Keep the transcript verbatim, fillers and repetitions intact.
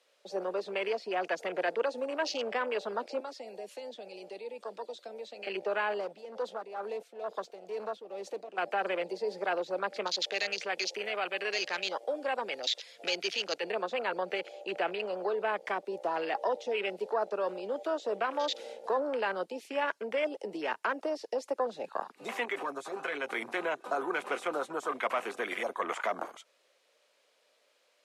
De nubes medias y altas, temperaturas mínimas sin cambios, son máximas en descenso en el interior y con pocos cambios en el litoral. Vientos variables flojos tendiendo a suroeste por la tarde. veintiséis grados de máxima se espera en Isla Cristina y Valverde del Camino, un grado menos. veinticinco tendremos en Almonte y también en Huelva capital. ocho y veinticuatro minutos, vamos con la noticia del día. Antes, este consejo. Dicen que cuando se entra en la treintena, algunas personas no son capaces de lidiar con los cambios.